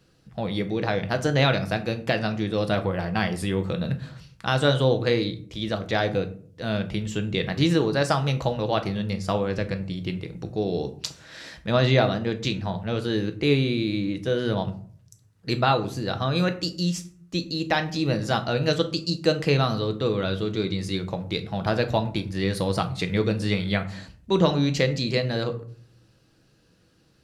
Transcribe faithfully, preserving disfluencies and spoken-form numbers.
哦，也不会太远。他真的要两三根干上去之后再回来，那也是有可能的。啊，虽然说我可以提早加一个呃停损点啊，其实我在上面空的话，停损点稍微再更低一点点，不过没关系啊，反正就进哈。那个是第这是什么零八五四啊？哈，因为第一第一单基本上呃应该说第一根 K 棒的时候，对我来说就已经是一个空点哈，它在框顶直接收上限，就跟之前一样，不同于前几天的。